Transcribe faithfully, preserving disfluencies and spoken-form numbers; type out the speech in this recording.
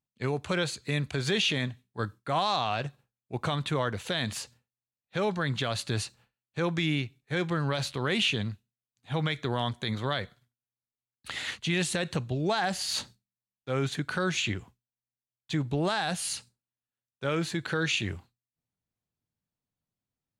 It will put us in position where God will come to our defense. He'll bring justice. He'll be, he'll bring restoration. He'll make the wrong things right. Jesus said to bless those who curse you. To bless those who curse you.